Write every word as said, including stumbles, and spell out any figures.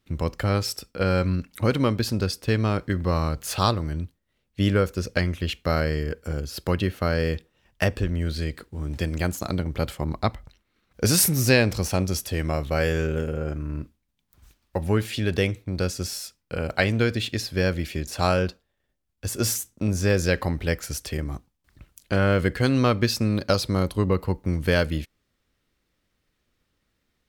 im Podcast. Ähm, heute mal ein bisschen das Thema über Zahlungen. Wie läuft es eigentlich bei äh, Spotify, Apple Music und den ganzen anderen Plattformen ab? Es ist ein sehr interessantes Thema, weil ähm, obwohl viele denken, dass es äh, eindeutig ist, wer wie viel zahlt, es ist ein sehr, sehr komplexes Thema. Äh, wir können mal ein bisschen erstmal drüber gucken, wer wie